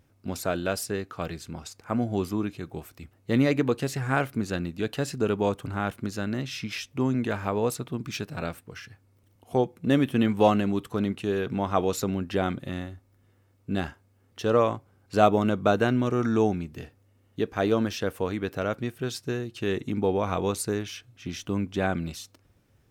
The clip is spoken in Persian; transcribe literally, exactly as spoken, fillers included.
مثلث کاریزماست، همون حضوری که گفتیم. یعنی اگه با کسی حرف میزنید یا کسی داره باهاتون حرف میزنه، شیش دنگ حواستون پیش طرف باشه. خب نمیتونیم وانمود کنیم که ما حواسمون جمعه. نه. چرا؟ زبان بدن ما رو لو میده. یه پیام شفاهی به طرف میفرسته که این بابا حواسش شیش دنگ جمع نیست.